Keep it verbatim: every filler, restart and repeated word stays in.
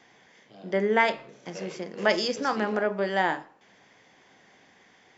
the light association but it's not memorable lah